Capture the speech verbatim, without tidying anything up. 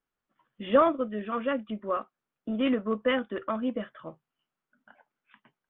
Gendre de Jean-Jacques Dubois, il est le beau-père de Henri Bertrand.